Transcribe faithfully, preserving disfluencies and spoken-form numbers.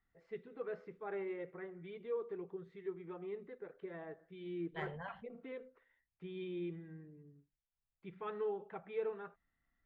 Se tu dovessi fare Prime Video, te lo consiglio vivamente perché ti Bella? praticamente ti, mh, ti fanno capire una